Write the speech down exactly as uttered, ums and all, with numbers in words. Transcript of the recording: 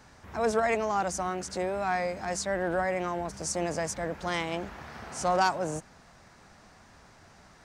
I was writing a lot of songs too. I, I started writing almost as soon as I started playing, so that was